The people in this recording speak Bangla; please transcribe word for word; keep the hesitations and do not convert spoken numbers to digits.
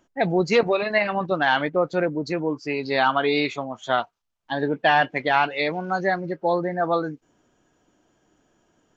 হ্যাঁ, বুঝিয়ে বলে না এমন তো না, আমি তো হচ্ছে ওরে বুঝিয়ে বলছি যে আমার এই সমস্যা, আমি তো টায়ার থাকি। আর এমন না যে আমি যে কল দিই না, বলে